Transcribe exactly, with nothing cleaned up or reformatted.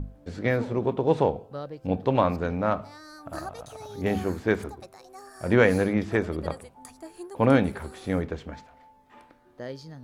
実現することこそ最も安全な原子力政策あるいはエネルギー政策だとこのように確信をいたしました。